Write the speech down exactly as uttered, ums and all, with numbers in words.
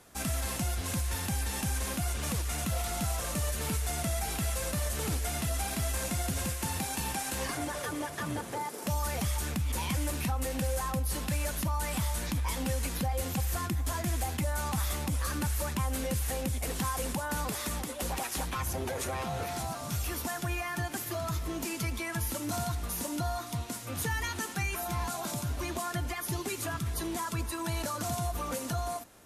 I'm the bad boy, and I'm coming around to be a toy, and we'll be playing for fun, a little bad girl. I'm up for anything in the party world. Watch your ass on the ground. Cause when we enter the floor, D J give us some more, some more. Turn up the bass now. We wanna dance till we drop. Tonight we do it all over and over.